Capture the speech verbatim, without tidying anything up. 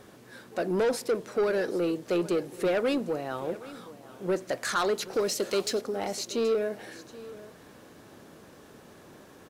But most importantly, they did very well with the college course that they took last year.